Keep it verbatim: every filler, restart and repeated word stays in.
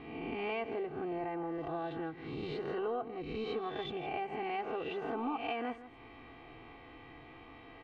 Ne telefonirajmo med vožnjo in še celo ne pišemo kakšnih es em esov, že samo ena